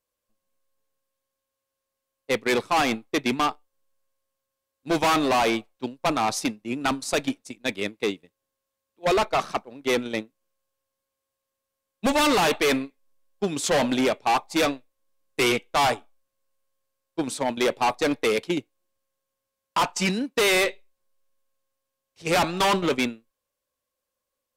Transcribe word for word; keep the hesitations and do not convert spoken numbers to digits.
April khain te dima muwan lai tung pana sinding nam sagi chi na gen keive wala ka khatong gen leng muwan lai pen kum som lia phak chiang tek tai kum som lia phak chiang te khi a chin te thiam non lovin